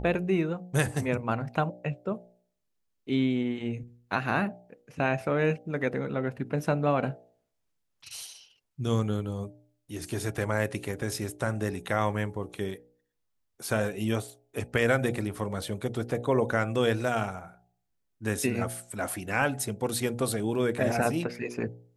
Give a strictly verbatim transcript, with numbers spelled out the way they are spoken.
perdido. Mi hermano está molesto y, ajá, o sea, eso es lo que tengo, lo que estoy pensando ahora. No, no, no. Y es que ese tema de etiquetas sí es tan delicado, men, porque, o sea, ellos esperan de que la información que tú estés colocando es la, des- la, Sí, la final, cien por ciento seguro de que es exacto, así. sí, sí.